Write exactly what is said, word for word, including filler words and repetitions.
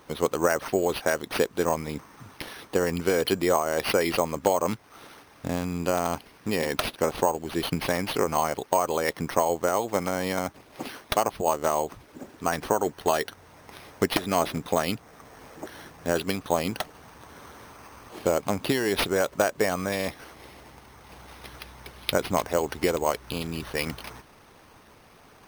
is what the RAV fours have, except they're on the they're inverted. The I O C's on the bottom, and uh, yeah, it's got a throttle position sensor, an idle, idle air control valve, and a uh, butterfly valve main throttle plate, which is nice and clean. It has been cleaned, but I'm curious about that down there. That's not held together by anything.